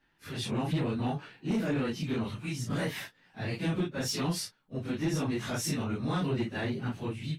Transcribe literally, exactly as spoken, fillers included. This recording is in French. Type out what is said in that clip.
sur l'environnement, les valeurs éthiques de l'entreprise. Bref, avec un peu de patience, on peut désormais tracer dans le moindre détail un produit